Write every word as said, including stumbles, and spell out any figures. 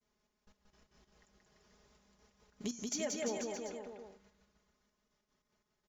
Везде был.